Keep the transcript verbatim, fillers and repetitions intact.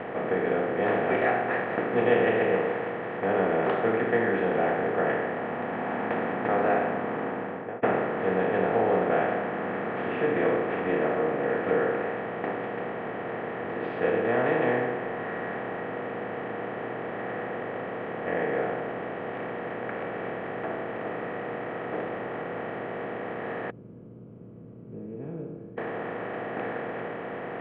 Pick it up again. Oh yeah. No, no, no. Hook your fingers in the back of the crank. How's that? No, in the, in the hole in the back. You should be able to be enough room there to clear it. Just set it down in there. There you go.